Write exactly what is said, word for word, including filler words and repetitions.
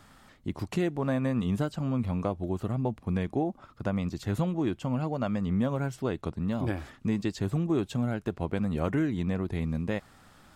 이 국회에 보내는 인사청문 경과 보고서를 한번 보내고 그다음에 이제 재송부 요청을 하고 나면 임명을 할 수가 있거든요. 네. 근데 이제 재송부 요청을 할 때 법에는 열흘 이내로 돼 있는데